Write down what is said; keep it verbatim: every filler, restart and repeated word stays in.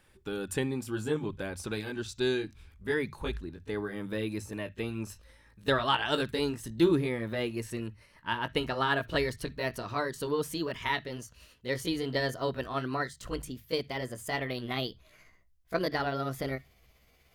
The attendance resembled that, so they understood very quickly that they were in Vegas and that things, there are a lot of other things to do here in Vegas, and I think a lot of players took that to heart, so we'll see what happens. Their season does open on March twenty-fifth. That is a Saturday night from the Dollar Loan Center.